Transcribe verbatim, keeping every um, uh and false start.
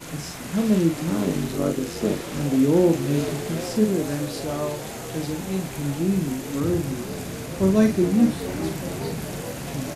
How many times are the sick and the old made to consider themselves as an inconvenient burden, or like a useless person?